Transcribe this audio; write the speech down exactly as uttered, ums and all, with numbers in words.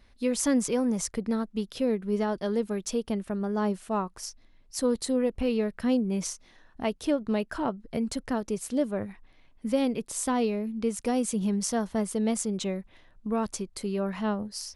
Your son's illness could not be cured without a liver taken from a live fox. So to repay your kindness, I killed my cub and took out its liver. Then its sire, disguising himself as a messenger, brought it to your house.